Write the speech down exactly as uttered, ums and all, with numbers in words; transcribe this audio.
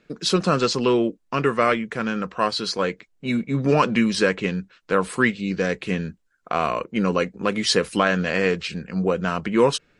sometimes that's a little undervalued kind of in the process. Like you, you want dudes that can, that are freaky, that can, uh, you know, like, like you said, flatten the edge and, and whatnot, but you also